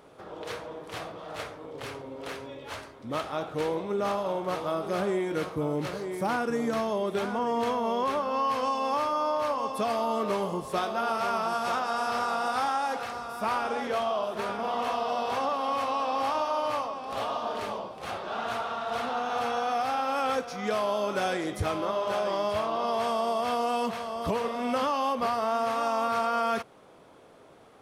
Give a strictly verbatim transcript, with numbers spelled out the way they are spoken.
معكم لا مع غيركم فریاد ما تا نه فلک فریاد ما تا نه فلک یا لیتنا کنا